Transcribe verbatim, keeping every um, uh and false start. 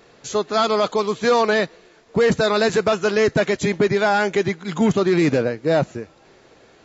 Sottrarlo alla corruzione? Questa è una legge barzelletta che ci impedirà anche di, il gusto di ridere. Grazie.